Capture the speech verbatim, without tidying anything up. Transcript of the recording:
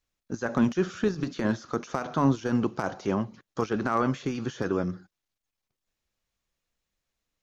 "Zakończywszy zwycięsko czwartą z rzędu partię, pożegnałem się i wyszedłem."